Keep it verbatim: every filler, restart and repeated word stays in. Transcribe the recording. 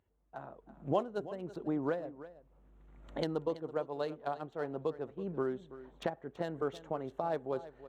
Uh, one of the things that we read in the book of Revelation, uh, I'm sorry, in the book of Hebrews, chapter ten, verse twenty-five, was